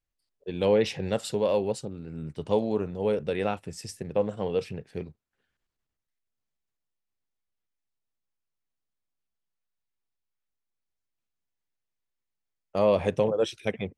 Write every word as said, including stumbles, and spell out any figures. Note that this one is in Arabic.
اللي هو يشحن نفسه بقى، ووصل للتطور ان هو يقدر يلعب في السيستم بتاعه ان احنا ما نقدرش نقفله. اه، حتى هو ما يقدرش يتحكم